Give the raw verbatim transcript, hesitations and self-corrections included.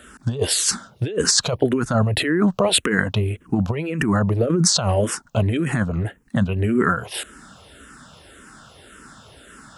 This, this, coupled with our material prosperity, will bring into our beloved South a new heaven and a new earth.